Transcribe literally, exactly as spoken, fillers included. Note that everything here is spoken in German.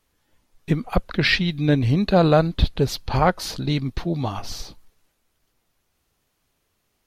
Im abgeschiedenen Hinterland des Parks leben Pumas.